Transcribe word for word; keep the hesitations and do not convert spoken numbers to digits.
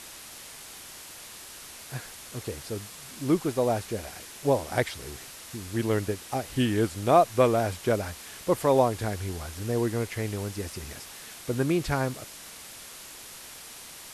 Okay, so Luke was the last Jedi. Well, actually, we learned that uh, he is not the last Jedi. But for a long time he was. And they were going to train new ones. Yes, yes, yes. But in the meantime,